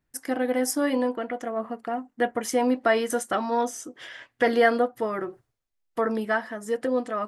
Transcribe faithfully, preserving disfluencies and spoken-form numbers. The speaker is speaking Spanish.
Es que regreso y no encuentro trabajo acá. De por sí en mi país estamos peleando por, por migajas. Yo tengo un trabajo